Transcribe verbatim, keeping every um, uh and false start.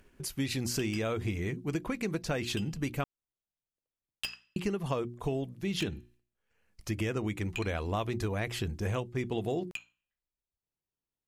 It's Vision C E O here with a quick invitation to become a beacon of hope called Vision. Together we can put our love into action to help people of all